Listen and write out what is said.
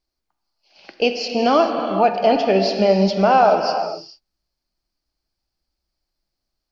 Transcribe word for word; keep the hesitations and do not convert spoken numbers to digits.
It's not what enters men's mouths.